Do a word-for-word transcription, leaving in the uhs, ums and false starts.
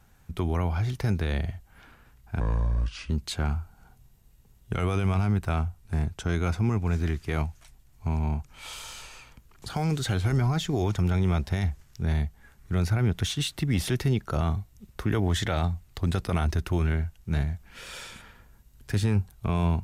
또 뭐라고 하실 텐데 아, 진짜 열받을만 합니다. 네, 저희가 선물 보내드릴게요. 어, 상황도 잘 설명하시고 점장님한테 네, 이런 사람이 또 씨씨티비 있을 테니까 돌려보시라. 돈 줬다 나한테 돈을. 네. 대신 어,